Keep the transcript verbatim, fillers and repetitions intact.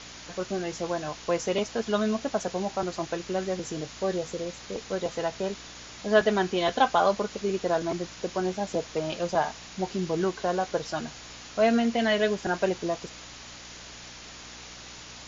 porque uno dice, bueno, puede ser esto, es lo mismo que pasa como cuando son películas de asesinos, podría ser este, podría ser aquel, o sea, te mantiene atrapado porque literalmente te pones a hacerte, o sea, como que involucra a la persona. Obviamente a nadie le gusta una película que